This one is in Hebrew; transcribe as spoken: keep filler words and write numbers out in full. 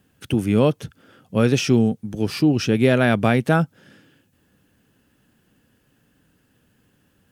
כתוביות, או איזשהו ברושור שיגיע אליי הביתה,